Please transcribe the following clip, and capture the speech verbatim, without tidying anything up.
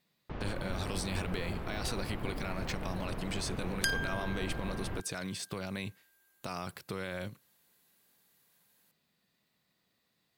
hrozně hrběj a já se taky kolikrát načapám, ale tím, že si ten monitor dávám vejš, mám na to speciální stojany, tak to je